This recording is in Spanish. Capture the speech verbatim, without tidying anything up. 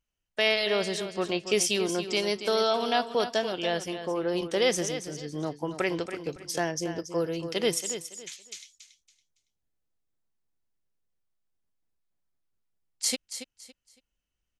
pero se supone que si uno tiene toda una cuota no le hacen cobro de intereses, entonces no comprendo por qué me están haciendo cobro de intereses. Sí,